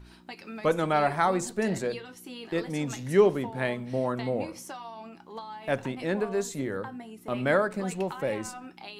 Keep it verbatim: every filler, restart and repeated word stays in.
Like most but no matter how he spends it, it means you'll be paying more and more. At the end of this year, Americans will face